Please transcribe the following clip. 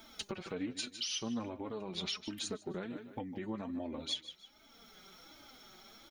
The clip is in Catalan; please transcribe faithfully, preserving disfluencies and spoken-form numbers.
Els preferits són a la vora dels esculls de corall on viuen amb moles.